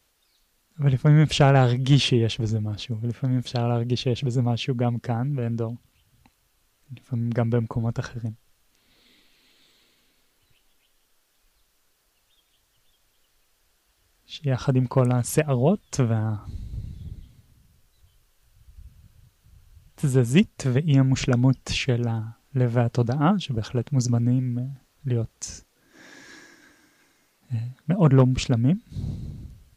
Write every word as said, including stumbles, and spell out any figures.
אבל לפעמים אפשר להרגיש שיש בזה משהו, ולפעמים אפשר להרגיש שיש בזה משהו גם כאן, באנדור. לפעמים גם במקומות אחרים. שיחד עם כל השערות והתזזית ואי המושלמות של הלב והתודעה, שבהחלט מוזמנים להיות מאוד לא מושלמים.